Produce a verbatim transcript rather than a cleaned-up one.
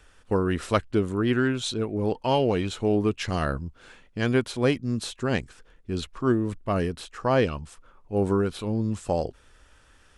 For reflective readers, it will always hold a charm, and its latent strength is proved by its triumph over its own fault.